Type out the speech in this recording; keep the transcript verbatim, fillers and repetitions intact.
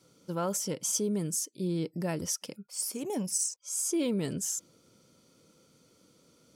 Назывался Сименс и Галлески. Сименс? Сименс.